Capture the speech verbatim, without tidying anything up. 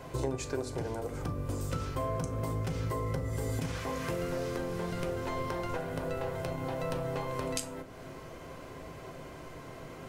и на четырнадцать миллиметров.